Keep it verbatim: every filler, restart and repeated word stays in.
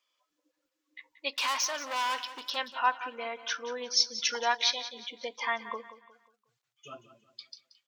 The Castle Rock became popular through its introduction into the tango.